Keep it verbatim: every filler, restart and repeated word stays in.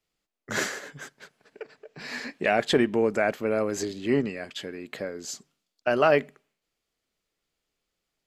Yeah, I actually bought that when I was in uni, actually, because I like,